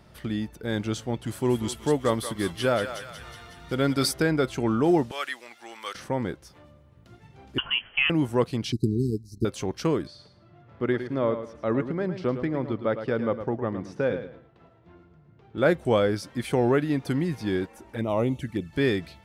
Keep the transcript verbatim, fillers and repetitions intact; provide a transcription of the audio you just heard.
fleet and just want to follow those programs to get jacked, then understand that your lower body won't grow much from it. If you move rocking chicken legs, that's your choice. But if not, I recommend jumping on the backyard map program instead. Likewise, if you're already intermediate and are in to get big,